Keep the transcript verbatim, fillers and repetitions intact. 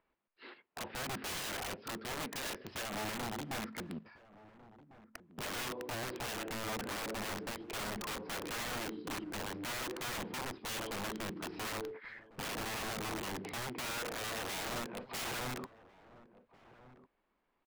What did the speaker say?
Auf jeden Fall. Als Rhetoriker ist es ja mein Lieblingsgebiet. Also, das ist nicht ganz kurz erklären. Ich bin Historiker und Friedensforscher, mich interessiert in Kriege, Erfahrung.